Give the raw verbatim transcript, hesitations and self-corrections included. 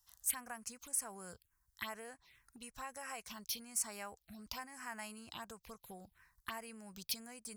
सांग्रांथि फोसावो आरो बिफा गाहाय खान्थिनि सायाव हमथानो हानायनि आदबफोरखौ आरिमु बिथिङै